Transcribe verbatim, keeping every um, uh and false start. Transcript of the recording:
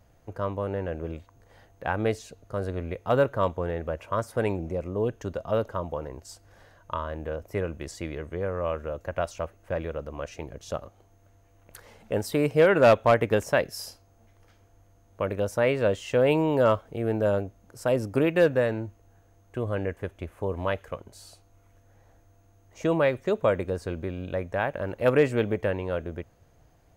component and will damage consequently other component by transferring their load to the other components, and uh, there will be severe wear or uh, catastrophic failure of the machine itself. And see here the particle size, particle size are showing uh, even the size greater than two hundred fifty-four microns. Few, few particles will be like that, and average will be turning out to be